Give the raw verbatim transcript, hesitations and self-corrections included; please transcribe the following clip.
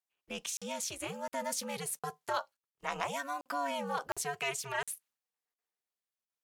歴史や自然を楽しめるスポット、長屋門公園をご紹介します。